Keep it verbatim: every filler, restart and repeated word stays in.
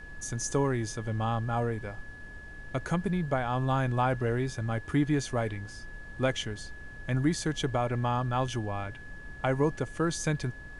and stories of Imam al-Rida, accompanied by online libraries and my previous writings, lectures, and research about Imam al-Jawad. I wrote the first sentence